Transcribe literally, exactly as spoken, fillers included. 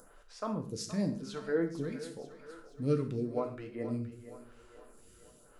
Some of the stanzas are very graceful, notably one beginning,